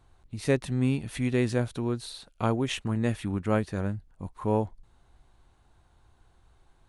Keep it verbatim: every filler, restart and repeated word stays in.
He said to me a few days afterwards, "I wish my nephew would write, Ellen," or call.